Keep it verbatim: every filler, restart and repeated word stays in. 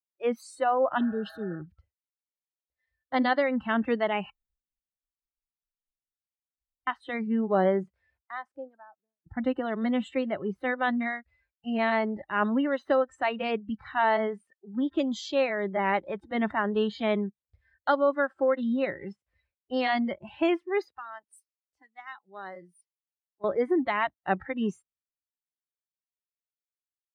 is so underserved. Another encounter that I had, a pastor who was asking about the particular ministry that we serve under, and um, we were so excited because we can share that it's been a foundation of over forty years. And his response to that was, well, isn't that a pretty